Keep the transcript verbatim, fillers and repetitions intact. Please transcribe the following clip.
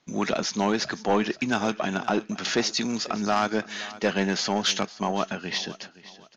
wurde als neues Gebäude innerhalb einer alten Befestigungsanlage der Renaissance-Stadtmauer errichtet.